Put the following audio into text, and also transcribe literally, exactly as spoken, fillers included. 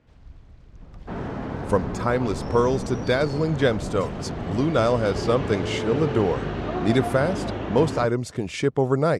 From timeless pearls to dazzling gemstones, Blue Nile has something she'll adore. Need it fast? Most items can ship overnight.